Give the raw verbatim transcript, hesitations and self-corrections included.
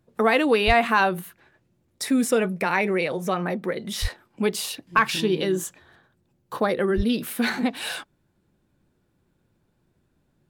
right away, I have two sort of guide rails on my bridge, which actually mm-hmm. is quite a relief.